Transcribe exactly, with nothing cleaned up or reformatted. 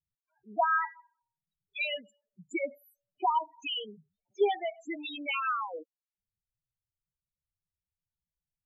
That is disgusting. Give it to me now.